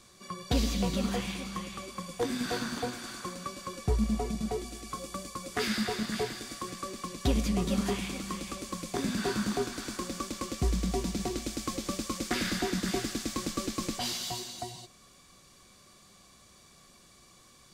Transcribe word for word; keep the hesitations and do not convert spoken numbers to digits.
Give it to me, give it to me. Give it to me, give it to me.